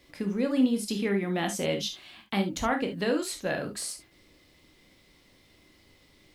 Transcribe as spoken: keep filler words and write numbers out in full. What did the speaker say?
who really needs to hear your message and target those folks